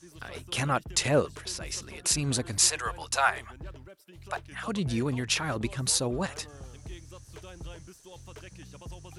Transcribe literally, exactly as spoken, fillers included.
I cannot tell precisely. It seems a considerable time. But how did you and your child become so wet?